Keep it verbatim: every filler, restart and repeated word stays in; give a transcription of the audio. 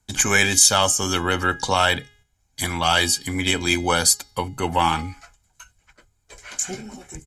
Situated south of the River Clyde and lies immediately west of Govan.